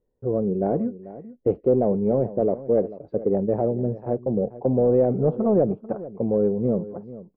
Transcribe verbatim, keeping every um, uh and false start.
Juan Hilario, es que en la unión está la fuerza. O sea, querían dejar un mensaje como, como de, no solo de amistad, como de unión, pues.